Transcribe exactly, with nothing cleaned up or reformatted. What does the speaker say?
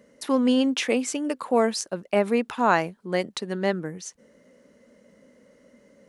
This will mean tracing the course of every pi lent to the members.